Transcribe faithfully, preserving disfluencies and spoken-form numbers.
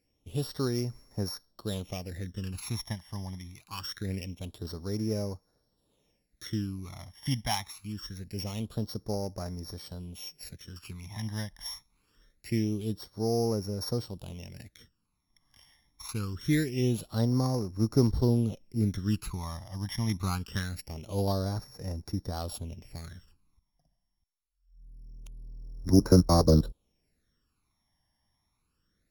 history. His grandfather had been an assistant for one of the Austrian inventors of radio. To uh, feedback's use as a design principle by musicians such as Jimi Hendrix, to its role as a social dynamic. So here is Einmal Rückenplung und Retour, originally broadcast on O R F in two thousand five. Guten Abend.